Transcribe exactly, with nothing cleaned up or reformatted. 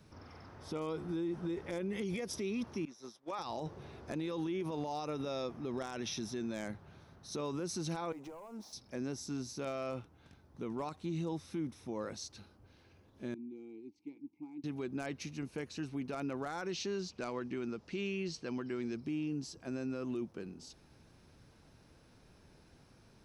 So the, the and he gets to eat these as well, and he'll leave a lot of the the radishes in there. So this is Howie Jones, and this is uh, the Rocky Hill Food Forest, and uh, it's getting planted with nitrogen fixers. We've done the radishes, now we're doing the peas, then we're doing the beans, and then the lupins.